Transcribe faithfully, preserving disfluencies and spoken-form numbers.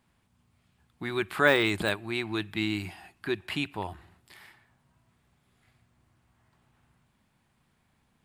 We would pray that we would be good people.